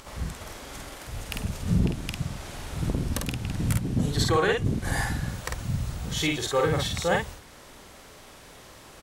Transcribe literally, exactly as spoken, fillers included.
He just got in. She just got in, I should say.